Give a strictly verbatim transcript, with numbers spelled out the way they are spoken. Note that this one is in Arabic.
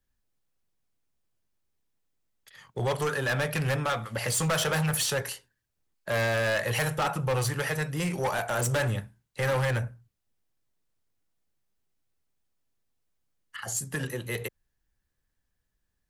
وبرضو الاماكن اللي هم بحسهم بقى شبهنا في الشكل. آه الحتت بتاعت البرازيل والحتت دي واسبانيا هنا وهنا. حسيت ال ال